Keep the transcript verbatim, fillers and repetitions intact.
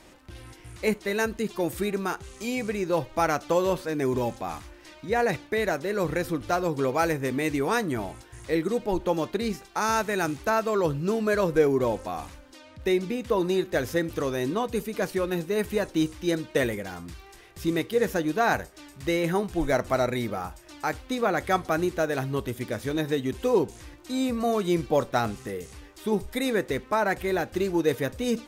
Stellantis confirma híbridos para todos en Europa. Y a la espera de los resultados globales de medio año, el grupo automotriz ha adelantado los números de Europa. Te invito a unirte al centro de notificaciones de Fiatisti en Telegram. Si me quieres ayudar, deja un pulgar para arriba, activa la campanita de las notificaciones de YouTube y, muy importante, suscríbete para que la tribu de Fiatisti